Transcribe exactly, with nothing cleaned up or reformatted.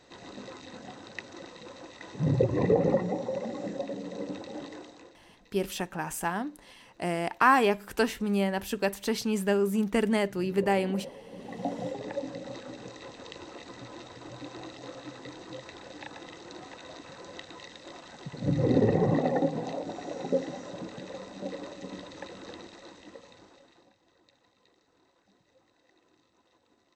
Pierwsza klasa. A jak ktoś mnie na przykład wcześniej zdał z internetu i wydaje mu się...